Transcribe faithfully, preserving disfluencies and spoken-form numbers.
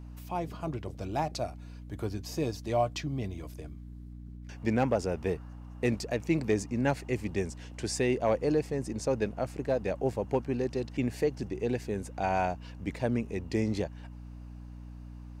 five hundred of the latter because it says there are too many of them. The numbers are there. And I think there's enough evidence to say our elephants in Southern Africa, they are overpopulated. In fact, the elephants are becoming a danger